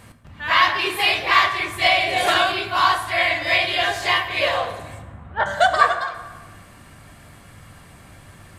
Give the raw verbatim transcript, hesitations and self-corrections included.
Happy Saint Patrick's Day to Tony Foster and Radio Sheffield!